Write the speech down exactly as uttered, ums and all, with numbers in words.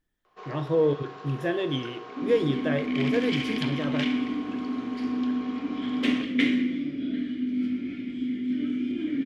然后你在那里愿意待，我在那里经常加班。